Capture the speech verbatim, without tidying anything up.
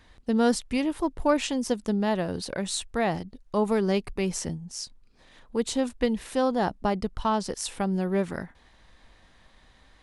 The most beautiful portions of the meadows are spread over lake basins, which have been filled up by deposits from the river.